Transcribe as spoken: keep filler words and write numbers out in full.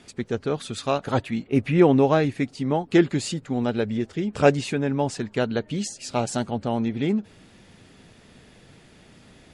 spectateurs, ce sera gratuit. Et puis on aura effectivement quelques sites où on a de la billetterie. Traditionnellement, c'est le cas de la piste, qui sera à Saint-Quentin-en-Yvelines.